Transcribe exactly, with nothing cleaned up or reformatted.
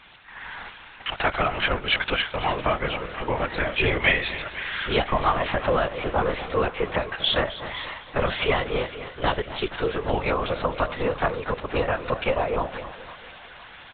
Tak, ale musiał być ktoś, kto ma odwagę, żeby próbować zająć jego miejsce. Jaką mamy sytuację? Mamy sytuację tak, że Rosjanie, nawet ci, którzy mówią, że są patriotami, go popierają, popierają